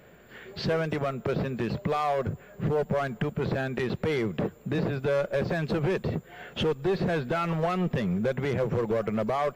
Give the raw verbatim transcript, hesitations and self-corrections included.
seventy-one percent is plowed, four point two percent is paved. This is the essence of it. So this has done one thing that we have forgotten about.